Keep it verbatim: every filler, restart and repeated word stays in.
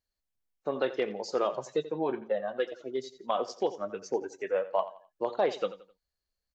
そんだけもう、それはバスケットボールみたいな、あんだけ激しく、まあ、スポーツなんでもそうですけど、やっぱ、若い人の